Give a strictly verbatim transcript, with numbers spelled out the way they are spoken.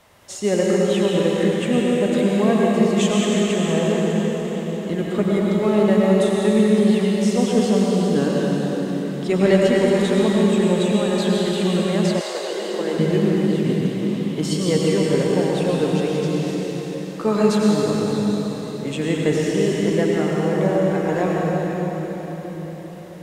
C'est à la commission de la culture, du patrimoine et des échanges culturels. Et le premier point est la note deux mille dix-huit cent soixante-dix-neuf, qui est relative au versement d'une subvention à l'association Nouméa Centre-Ville pour l'année deux mille dix-huit et signature de la convention d'objectifs correspondance. Et je vais passer la parole à Madame